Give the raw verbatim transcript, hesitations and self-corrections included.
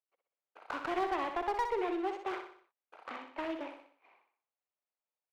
心が温かくなりました。会いたいです。